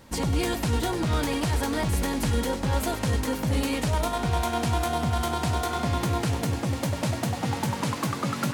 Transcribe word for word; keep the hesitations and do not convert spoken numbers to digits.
Continue through the morning as I'm listening to the bells of the cathedral.